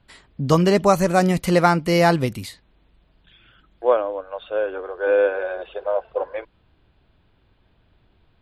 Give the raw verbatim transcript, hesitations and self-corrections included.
¿Dónde le puede hacer daño este Levante al Betis? Bueno, pues no sé, yo creo que siendo nosotros mismos